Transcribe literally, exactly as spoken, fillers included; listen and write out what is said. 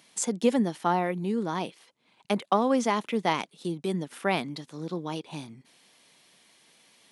had given the fire new life, and always after that he had been the friend of the little white hen.